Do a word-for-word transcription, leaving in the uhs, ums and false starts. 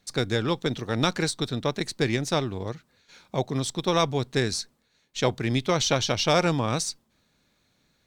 deloc, pentru că n-a crescut în toată experiența lor, au cunoscut-o la botez și au primit-o așa și așa a rămas,